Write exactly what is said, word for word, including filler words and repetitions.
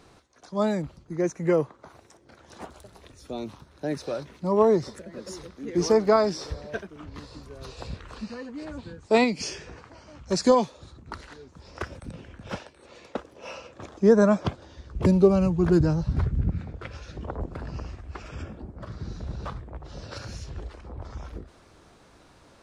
Come on in. You guys can go. It's fine. Thanks, bud. No worries. Be safe, guys. Thanks. Let's go. یه دارم بنگو منو بول بده.